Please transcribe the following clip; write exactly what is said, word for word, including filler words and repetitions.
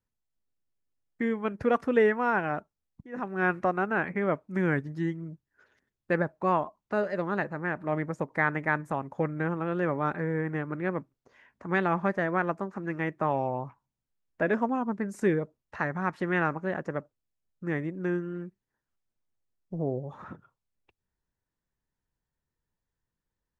คือมันทุรักทุเลมากอ่ะที่ทำงานตอนนั้นอ่ะคือแบบเหนื่อยจริงๆแต่แบบก็ก็ไอ้ตรงนั้นแหละทำให้แบบเรามีประสบการณ์ในการสอนคนเนอะแล้วก็เลยแบบว่าเออเนี่ยมันก็แบบทำให้เราเข้าใจว่าเราต้องทำยังไงต่อแต่ด้วยความว่ามันเป็นสื่อแบบถ่ายภาพใช่ไหมล่ะมันก็เลยอาจจะแบบเหนื่อยนิดนึงโอ้โห